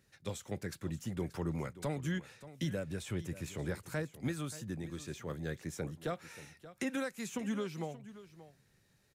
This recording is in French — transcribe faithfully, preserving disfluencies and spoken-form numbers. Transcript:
Dans ce contexte politique donc pour le moins tendu, il a bien sûr été question des retraites, mais aussi des négociations à venir avec les syndicats et de la question du logement.